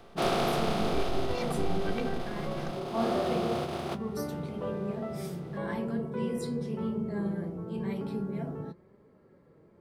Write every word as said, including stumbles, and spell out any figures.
all the training goes to cleaning here. Uh, I got placed in cleaning uh, in IQVIA.